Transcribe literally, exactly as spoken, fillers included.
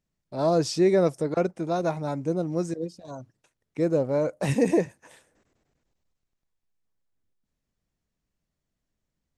اه الشيك، انا افتكرت لا، ده احنا عندنا الموز يا باشا كده فاهم.